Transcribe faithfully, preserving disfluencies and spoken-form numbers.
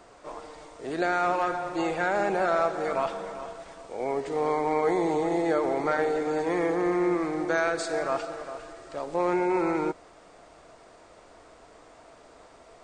إلى ربها ناظرة وجوه يومئذ باسرة تظن